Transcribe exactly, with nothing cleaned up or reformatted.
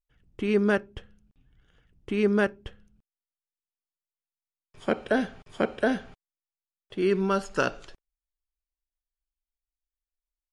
Timet, Timet. Gotte, Gotte. Timastad.